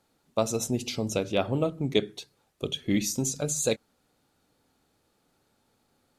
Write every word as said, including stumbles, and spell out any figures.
Was es nicht schon seit Jahrhunderten gibt, wird höchstens als Sekt